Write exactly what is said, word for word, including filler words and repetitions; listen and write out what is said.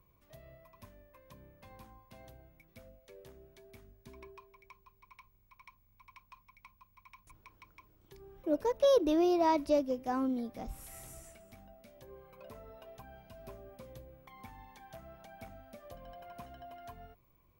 Rukake divi rajya ge gaunigas.